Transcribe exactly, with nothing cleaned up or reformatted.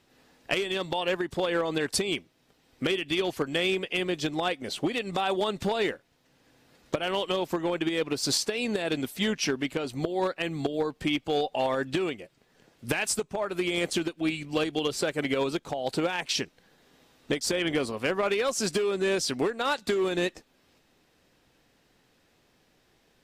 A and M bought every player on their team, made a deal for name, image, and likeness. We didn't buy one player. But I don't know if we're going to be able to sustain that in the future because more and more people are doing it. That's the part of the answer that we labeled a second ago as a call to action. Nick Saban goes, well, if everybody else is doing this and we're not doing it,